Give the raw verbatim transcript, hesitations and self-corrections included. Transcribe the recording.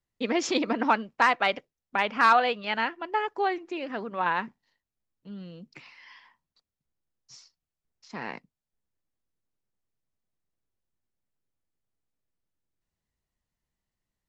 อีแม่ชีมันนอนใต้ปลายปลายเท้าอะไรอย่างเงี้ยนะมันน่ากลัวจริงๆค่ะคุณวาอืมใช่